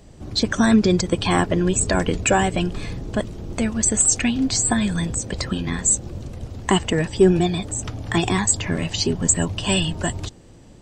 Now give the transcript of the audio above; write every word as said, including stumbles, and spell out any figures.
She climbed into the cab and we started driving, but there was a strange silence between us. After a few minutes, I asked her if she was okay, but